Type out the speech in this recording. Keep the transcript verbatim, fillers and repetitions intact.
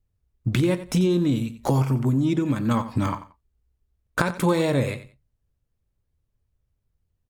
Byek tye ni koto bunyido manok nok. Ka twere